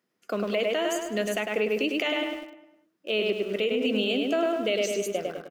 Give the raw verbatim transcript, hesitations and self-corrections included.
completas nos sacrifican el rendimiento del sistema.